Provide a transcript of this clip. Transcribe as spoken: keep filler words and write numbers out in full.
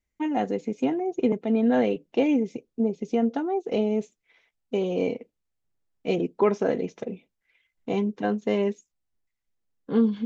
las decisiones y dependiendo de qué deci- decisión tomes es eh, el curso de la historia. Entonces, ujú,